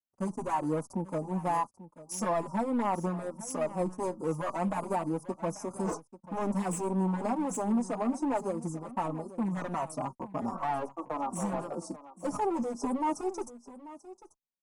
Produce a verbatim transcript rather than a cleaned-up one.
هایی که دریافت میکنیم و سوالهای مردم، سوالهایی که واقعا برای دریافت پاسخش منتظر میمونن، مزاحم شما میشیم اگر اجازه بفرمایید که اینها رو مطرح بکنم. زنده باشید. خانم دکتر، نتایج